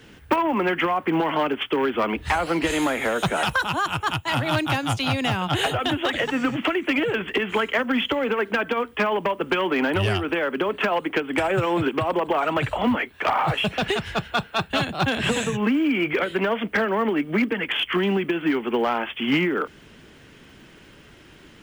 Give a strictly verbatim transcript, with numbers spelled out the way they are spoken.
Boom, and they're dropping more haunted stories on me as I'm getting my hair cut. Everyone comes to you now. And I'm just like, and the funny thing is, is like every story, they're like, no, don't tell about the building. I know yeah. we were there, but don't tell because the guy that owns it, blah, blah, blah. And I'm like, oh my gosh. So the League, the Nelson Paranormal League, we've been extremely busy over the last year.